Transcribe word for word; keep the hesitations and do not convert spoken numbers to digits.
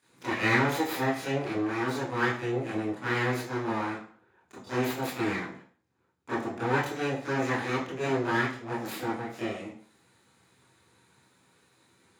The hours of searching and miles of walking and inquiries for more, the place was found, but the door to the enclosure had to be unlocked with a silver key.